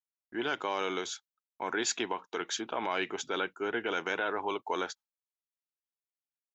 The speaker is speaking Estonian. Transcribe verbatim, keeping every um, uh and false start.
Ülekaalulus on riskifaktoriks südamehaigustele, kõrgele vererõhule, kolest-